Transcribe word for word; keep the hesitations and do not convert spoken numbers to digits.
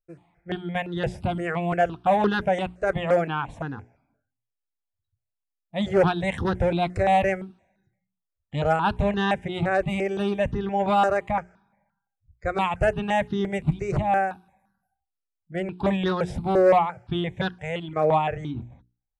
ممن يستمعون القول فيتبعون أحسنه. أيها الإخوة الأكارم، قراءتنا في هذه الليلة المباركة كما اعتدنا في مثلها من كل أسبوع في فقه المواريث،